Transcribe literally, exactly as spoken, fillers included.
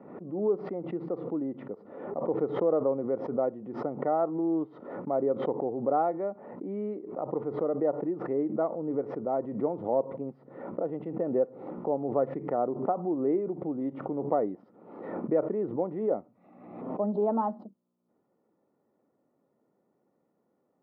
Duas cientistas políticas, a professora da Universidade de São Carlos, Maria do Socorro Braga, e a professora Beatriz Rey, da Universidade Johns Hopkins, para a gente entender como vai ficar o tabuleiro político no país. Beatriz, bom dia. Bom dia, Márcio.